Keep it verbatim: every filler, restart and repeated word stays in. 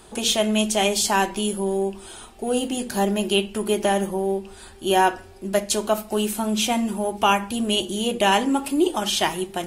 official में चाहे शादी हो, कोई भी घर में गेट टुगेदर हो या बच्चों का कोई फंक्शन हो, पार्टी में ये दाल मखनी और शाही पनीर